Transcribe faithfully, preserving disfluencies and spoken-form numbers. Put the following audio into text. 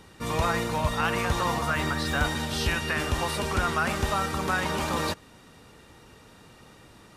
ご愛顧ありがとうございました。終点細倉マインパーク前に到着。